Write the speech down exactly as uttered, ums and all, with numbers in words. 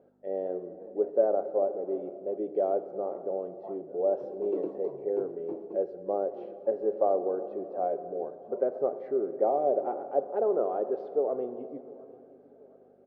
And with that, I feel like maybe maybe God's not going to bless me and take care of me as much as if I were to tithe more. But that's not true. God, I I, I don't know. I just feel, I mean, you, you